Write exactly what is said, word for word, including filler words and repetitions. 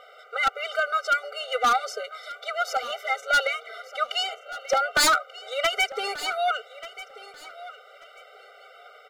मैं अपील करना चाहूंगी युवाओं से कि वो सही फैसला लें, क्योंकि जनता ये नहीं देखती है कि वो